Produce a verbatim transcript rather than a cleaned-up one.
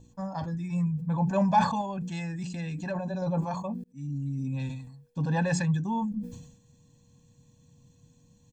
Aprendí, me compré un bajo que dije, quiero aprender a tocar bajo. Y eh, tutoriales en YouTube.